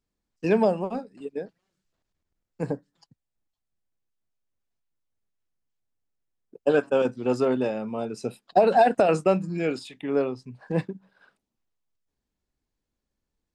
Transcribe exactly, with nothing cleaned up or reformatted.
Senin var mı yeni? Evet evet biraz öyle ya, maalesef. Her, her tarzdan dinliyoruz, şükürler olsun.